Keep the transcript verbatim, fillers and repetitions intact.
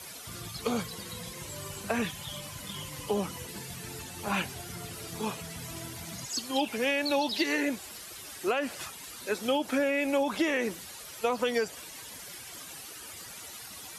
Oh. Oh. No pain, no gain. Life is no pain, no gain. Nothing is